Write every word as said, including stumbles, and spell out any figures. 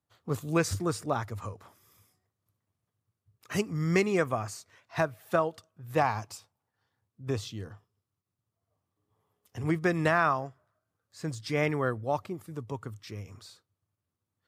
with listless lack of hope. I think many of us have felt that this year. And we've been now, since January, walking through the book of James.